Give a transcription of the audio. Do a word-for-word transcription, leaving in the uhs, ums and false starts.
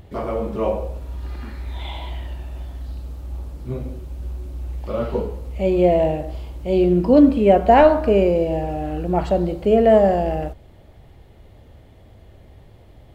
Parla un troppo. Nu. Parla com. Ei, ei un conti a tau que lo marchand de tela